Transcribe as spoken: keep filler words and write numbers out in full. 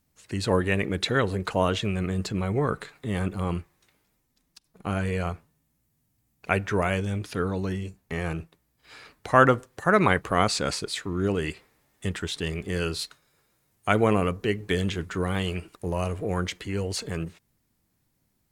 these organic materials and collaging them into my work. And um, I uh, I dry them thoroughly. And part of part of my process that's really interesting is I went on a big binge of drying a lot of orange peels and